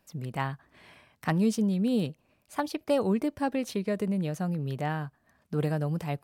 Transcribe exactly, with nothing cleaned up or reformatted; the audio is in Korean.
좋습니다. 강유진 님이 삼십 대 올드팝을 즐겨 듣는 여성입니다. 노래가 너무 달콤